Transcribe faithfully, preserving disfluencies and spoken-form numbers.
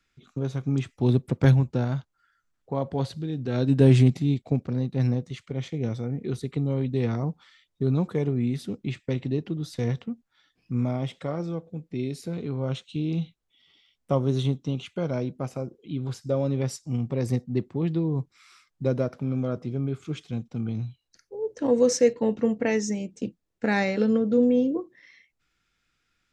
conversar com minha esposa para perguntar qual a possibilidade da gente comprar na internet e esperar chegar, sabe? Eu sei que não é o ideal, eu não quero isso, espero que dê tudo certo, mas caso aconteça, eu acho que talvez a gente tenha que esperar e passar e você dar um, anivers... um presente depois do, da data comemorativa é meio frustrante também, né? Então você compra um presente para ela no domingo